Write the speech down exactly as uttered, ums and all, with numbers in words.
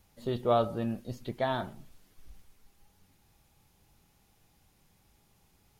seat was in Stekan.